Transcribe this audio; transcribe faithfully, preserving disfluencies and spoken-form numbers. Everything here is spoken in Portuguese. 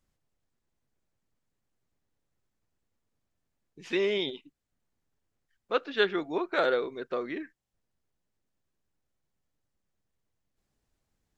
Sim. Mas tu já jogou, cara, o Metal Gear?